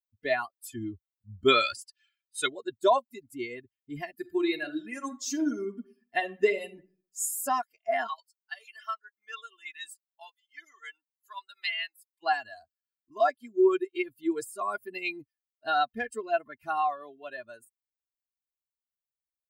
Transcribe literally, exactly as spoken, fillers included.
about to burst. So what the doctor did, he had to put in a little tube and then suck out eight hundred milliliters of urine from the man's bladder, like you would if you were siphoning uh, petrol out of a car or whatever.